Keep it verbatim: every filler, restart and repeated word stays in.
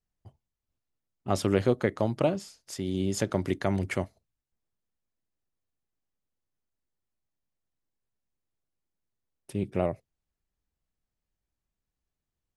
Azulejo que compras, sí se complica mucho. Sí, claro.